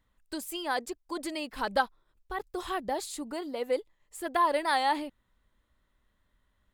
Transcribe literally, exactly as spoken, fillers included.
ਤੁਸੀਂ ਅੱਜ ਕੁੱਝ ਨਹੀਂ ਖਾਧਾ ਪਰ ਤੁਹਾਡਾ ਸ਼ੂਗਰ ਲੈਵਲ ਸਧਾਰਨ ਆਇਆ ਹੈ!